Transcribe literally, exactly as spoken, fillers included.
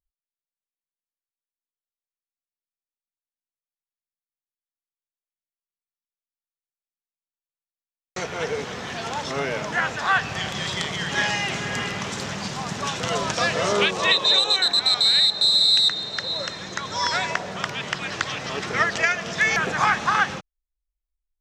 Oh yeah. That's it, George! Third down and ten!